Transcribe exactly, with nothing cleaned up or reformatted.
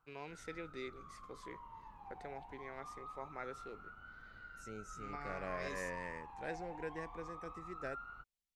O nome seria o dele, se fosse pra ter uma opinião assim formada sobre. Sim, sim, Mas... cara. É... Traz uma grande representatividade.